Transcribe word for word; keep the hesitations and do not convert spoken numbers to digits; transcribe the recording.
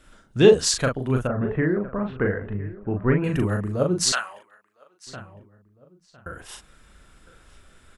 This, coupled with our material prosperity, will bring into our beloved sound earth.